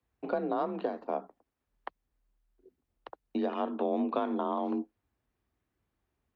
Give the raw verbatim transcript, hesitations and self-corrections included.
उनका नाम क्या था? यार बॉम्ब का नाम